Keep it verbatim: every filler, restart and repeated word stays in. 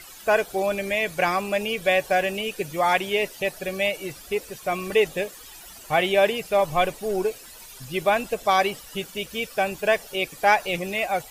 उत्तर कोण में ब्राह्मणी वैतरणिक ज्वारीय क्षेत्र में स्थित समृद्ध हरियरी सँ भरपूर जीवंत पारिस्थितिकी तंत्रक एकटा एहने